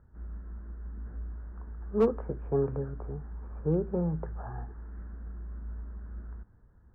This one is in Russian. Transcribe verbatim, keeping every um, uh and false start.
Лучше, чем люди. Серия два.